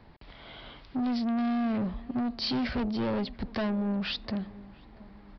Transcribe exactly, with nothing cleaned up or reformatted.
Не знаю, ну тихо делать, потому что...